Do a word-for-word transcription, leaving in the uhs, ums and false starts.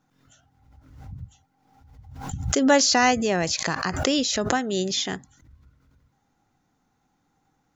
Ты большая девочка, а ты еще поменьше.